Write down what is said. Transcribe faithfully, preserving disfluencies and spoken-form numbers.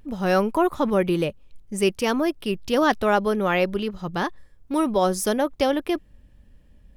ভয়ংকৰ খবৰ দিলে যেতিয়া মই কেতিয়াও আঁতৰাব নোৱাৰে বুলি ভবা মোৰ বছজনক তেওঁলোকে